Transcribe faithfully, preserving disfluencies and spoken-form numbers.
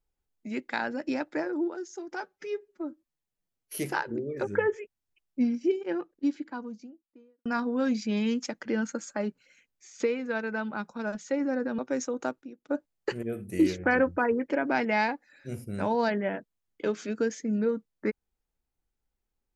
de casa e ia pra rua soltar pipa, Que sabe. Eu coisa. ficava assim, gen eu e ficava o dia inteiro na rua. Eu: "Gente, a criança sai seis horas da ma acorda às seis horas da manhã pra ir soltar pipa, Meu Deus, espera o pai ir trabalhar". Uhum. Olha, eu fico assim: "Meu Deus".